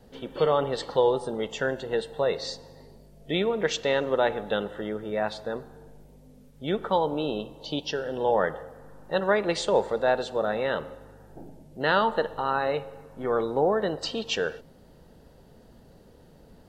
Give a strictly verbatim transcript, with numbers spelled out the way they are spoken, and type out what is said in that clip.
He put on his clothes and returned to his place. "Do you understand what I have done for you?" he asked them. "You call me teacher and Lord, and rightly so, for that is what I am. Now that I, your Lord and teacher,